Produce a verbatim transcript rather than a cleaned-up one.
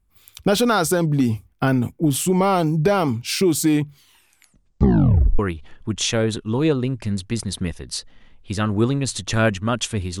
National Assembly and Usman Dam show say which shows lawyer Lincoln's business methods, his unwillingness to charge much for his